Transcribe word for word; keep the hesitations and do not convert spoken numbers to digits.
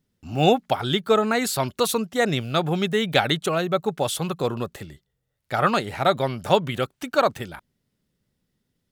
ମୁଁ ପାଲିକରନାଇ ସନ୍ତସନ୍ତିଆ ନିମ୍ନଭୂମି ଦେଇ ଗାଡ଼ି ଚଳାଇବାକୁ ପସନ୍ଦ କରୁନଥିଲି କାରଣ ଏହାର ଗନ୍ଧ ବିରକ୍ତିକର ଥିଲା।